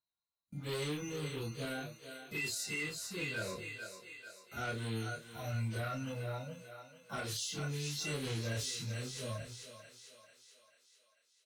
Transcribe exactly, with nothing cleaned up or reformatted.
बे मुलुगा एसे फैलाव आरो आं दा न'आव हारसिङै जिरायगासिनो दं।